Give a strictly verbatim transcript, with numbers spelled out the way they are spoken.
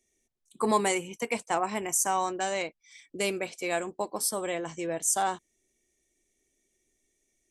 como me dijiste que estabas en esa onda de, de investigar un poco sobre las diversas